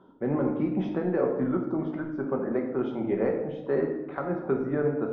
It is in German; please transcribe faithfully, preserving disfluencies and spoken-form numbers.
Wenn man Gegenstände auf die Lüftungsschlitze von elektrischen Geräten stellt, kann es passieren, dass